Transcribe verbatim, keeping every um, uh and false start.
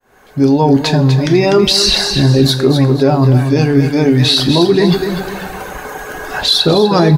below ten milliamps, and it's going down very very slowly. So I